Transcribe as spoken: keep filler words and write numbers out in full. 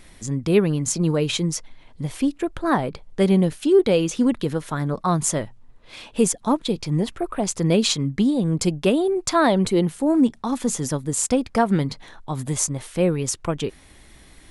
and daring insinuations, Lafitte replied that in a few days he would give a final answer, his object in this procrastination being to gain time to inform the officers of the state government of this nefarious project.